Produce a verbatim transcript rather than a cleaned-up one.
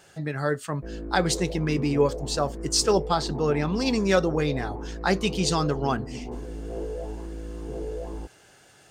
been heard from. I was thinking maybe he offed himself. It's still a possibility. I'm leaning the other way now. I think he's on the run.